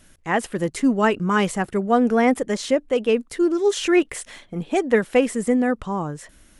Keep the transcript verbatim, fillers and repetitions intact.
As for the two white mice, after one glance at the ship, they gave two little shrieks and hid their faces in their paws.